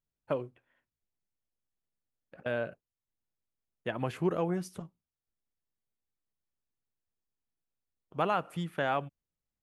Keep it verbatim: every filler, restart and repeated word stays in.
هقول. آه يعني مشهور قوي يا اسطى. بلعب فيفا يا عم.